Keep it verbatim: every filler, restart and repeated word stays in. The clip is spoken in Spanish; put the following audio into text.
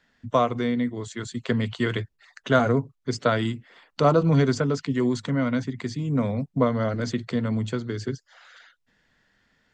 par de negocios y que me quiebre. Claro, está ahí. Todas las mujeres a las que yo busque me van a decir que sí, no, va- me van a decir que no muchas veces.